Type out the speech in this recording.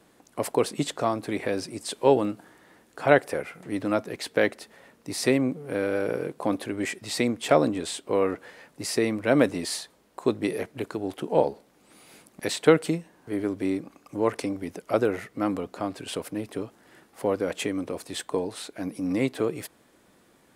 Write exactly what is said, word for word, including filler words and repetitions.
Of course, each country has its own character. We do not expect the same uh, contribution, the same challenges or the same remedies could be applicable to all. As Turkey, we will be working with other member countries of NATO for the achievement of these goals. And in NATO, if